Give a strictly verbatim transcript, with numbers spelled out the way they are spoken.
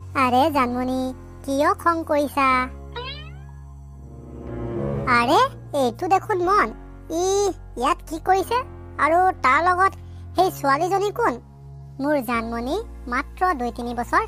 আরে জানমনি কিয় খং কৰিছা? আরে এইটো দেখোন মন, ই ইয়াত কি কৰিছে? আৰু তাৰ লগত সেই ছোৱালীজনী কোন? মোৰ জানমনি মাত্ৰ দুই তিনি বছৰ